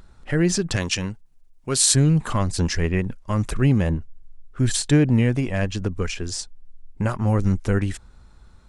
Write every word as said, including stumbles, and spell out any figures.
Harry's attention was soon concentrated on three men who stood near the edge of the bushes, not more than thirty feet.